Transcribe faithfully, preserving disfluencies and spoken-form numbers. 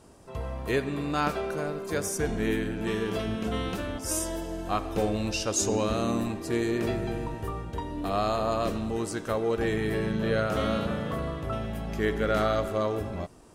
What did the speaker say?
Enacar te assemelhes a concha soante, a música a orelha que grava o mar.